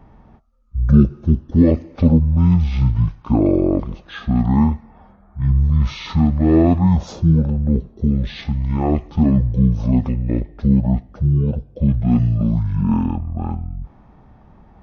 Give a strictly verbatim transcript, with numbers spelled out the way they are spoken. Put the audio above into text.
Dopo quattro mesi di carcere, i missionari furono consegnati al governatore turco dello Yemen.